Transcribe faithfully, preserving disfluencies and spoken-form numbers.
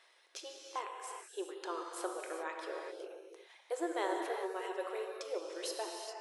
T X, he went on somewhat oracularly, is a man for whom I have a great deal of respect.